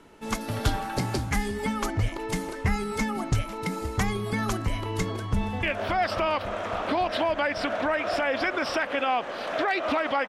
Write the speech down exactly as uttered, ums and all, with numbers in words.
First half, Courtois made some great saves. In the second half, great play by